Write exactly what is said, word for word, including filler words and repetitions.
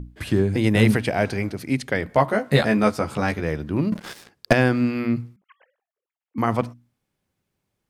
je jenevertje uitdrinkt of iets, kan je pakken. Ja. En dat dan gelijke delen doen. Um, maar wat